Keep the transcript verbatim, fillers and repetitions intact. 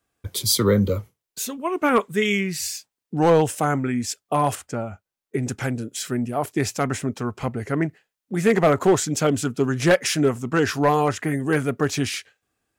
to surrender. So what about these royal families after independence for India, after the establishment of the Republic? I mean, we think about, of course, in terms of the rejection of the British Raj, getting rid of the British